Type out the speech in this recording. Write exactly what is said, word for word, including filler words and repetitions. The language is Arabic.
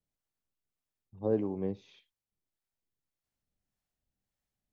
حلو ماشي.